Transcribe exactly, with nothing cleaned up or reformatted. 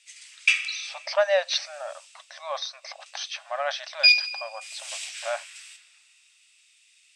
Судалгааны ажил нь бүтлгүй болсон тул готорч маргааш илүү ажиллах тухай бодсон байна та.